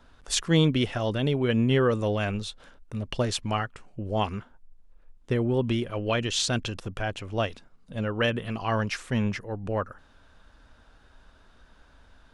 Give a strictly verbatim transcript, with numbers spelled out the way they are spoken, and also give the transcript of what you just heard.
the screen be held anywhere nearer the lens than the place marked one, there will be a whitish center to the patch of light and a red and orange fringe or border.